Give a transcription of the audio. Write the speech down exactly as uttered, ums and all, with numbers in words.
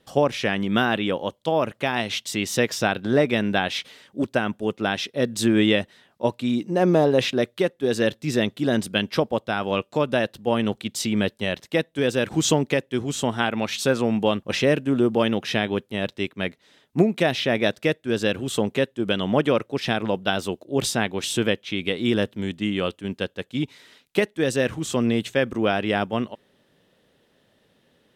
Harsányi Mária, a Tar ká es cé Szexárd legendás utánpótlás edzője, aki nem mellesleg kétezer-tizenkilencben csapatával kadett bajnoki címet nyert. kétezer-huszonkettő huszonhármas szezonban a serdülő bajnokságot nyerték meg. Munkásságát kétezer-huszonkettőben a Magyar Kosárlabdázók Országos Szövetsége életműdíjjal tüntette ki. kétezer-huszonnégy februárjában